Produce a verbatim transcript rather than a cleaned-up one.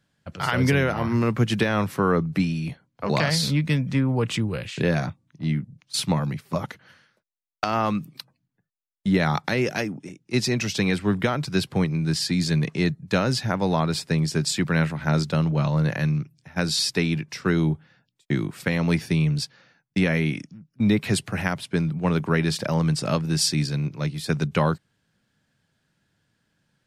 episodes. I'm gonna anymore. I'm gonna put you down for a B plus. Okay, you can do what you wish. Yeah, you smarmy fuck. Um, yeah, I, I. It's interesting as we've gotten to this point in this season. It does have a lot of things that Supernatural has done well and and has stayed true to family themes. The I, Nick has perhaps been one of the greatest elements of this season. Like you said, the dark.